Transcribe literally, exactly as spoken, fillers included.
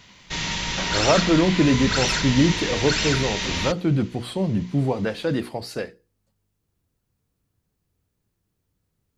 Rappelons que les dépenses publiques représentent vingt-deux pour cent du pouvoir d'achat des Français.